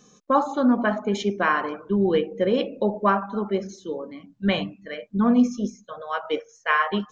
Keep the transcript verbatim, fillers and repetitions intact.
Possono partecipare due, tre o quattro persone, mentre non esistono avversari